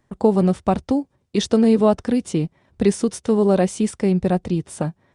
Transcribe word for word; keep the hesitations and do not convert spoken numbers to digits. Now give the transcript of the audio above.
в порту и что на его открытии присутствовала российская императрица,